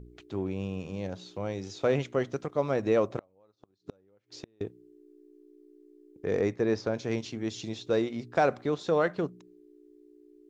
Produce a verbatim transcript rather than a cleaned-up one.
em, em ações. Isso aí a gente pode até trocar uma ideia outra hora sobre isso daí. Eu acho que você... é interessante a gente investir nisso daí. E, cara, porque o celular que eu